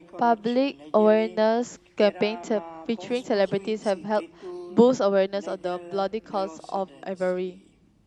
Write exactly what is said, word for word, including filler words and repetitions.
Public awareness campaigns have, featuring celebrities have helped boost awareness of the bloody cause of Ivory.